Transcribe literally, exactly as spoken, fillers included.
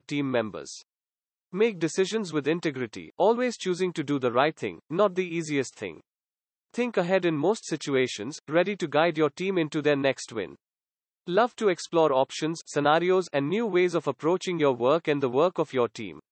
team members. Make decisions with integrity, always choosing to do the right thing, not the easiest thing. Think ahead in most situations, ready to guide your team into their next win. Love to explore options, scenarios, and new ways of approaching your work and the work of your team.